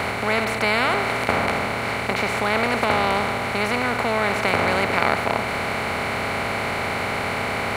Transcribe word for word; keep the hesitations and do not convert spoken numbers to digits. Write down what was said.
ribs down, and she's slamming the ball, using her core and staying really powerful.